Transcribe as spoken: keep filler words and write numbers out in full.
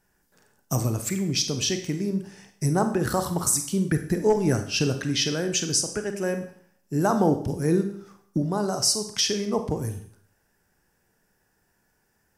אבל אפילו משתמשי כלים אינם בהכרח מחזיקים בתיאוריה של הכלי שלהם שמספרת להם למה הוא פועל ומה לעשות כשאינו פועל.